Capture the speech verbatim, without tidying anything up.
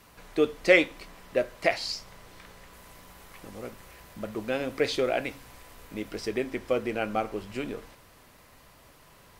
to take the test. Madugang ang pressure ani ni Presidente Ferdinand Marcos Junior